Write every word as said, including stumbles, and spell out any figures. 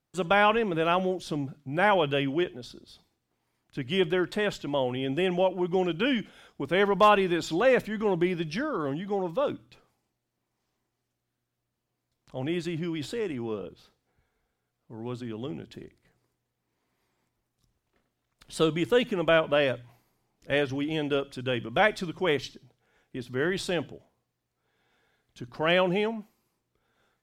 about him, and then I want some nowadays witnesses to give their testimony. And then what we're going to do with everybody that's left, you're going to be the juror, and you're going to vote on, is he who he said he was, or was he a lunatic? So be thinking about that as we end up today. But back to the question. It's very simple. To crown him,